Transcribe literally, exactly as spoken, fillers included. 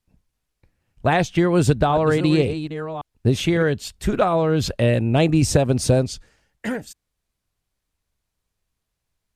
Last year was one dollar and eighty-eight cents. This year it's two dollars and ninety-seven cents.